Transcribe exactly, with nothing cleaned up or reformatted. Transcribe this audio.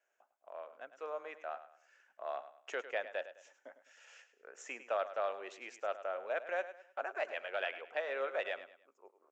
a nem tudom mit, a, a csökkentett színtartalmú és íztartalmú lepret, hanem vegyem meg a legjobb helyről, vegyem